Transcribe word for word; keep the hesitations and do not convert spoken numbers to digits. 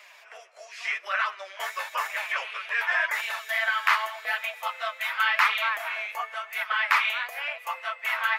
Shit without no motherfucking filter, nigga. Every that I'm on got me fucked up in my head. Fucked up in my head. Fucked up in my